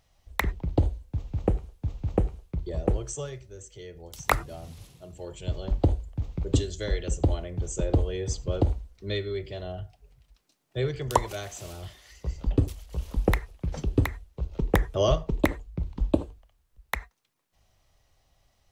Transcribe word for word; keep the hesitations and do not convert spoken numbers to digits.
Yeah, it looks like this cave looks to be done, unfortunately. Which is very disappointing, to say the least, but maybe we can, uh... maybe we can bring it back somehow. Hello?